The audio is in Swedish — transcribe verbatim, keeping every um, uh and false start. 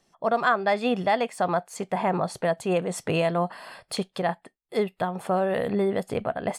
Och de andra gillar liksom att sitta hemma och spela tv-spel och tycker att utanför livet är bara läskigt.